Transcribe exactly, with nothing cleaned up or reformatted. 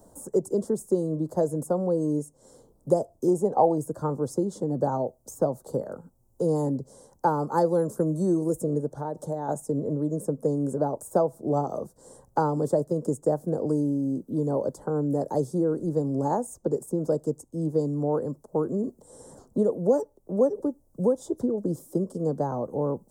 It's interesting because in some ways that isn't always the conversation about self-care. And um, I learned from you listening to the podcast and, and reading some things about self-love, um, which I think is definitely, you know, a term that I hear even less, but it seems like it's even more important. You know, what what would what should people be thinking about or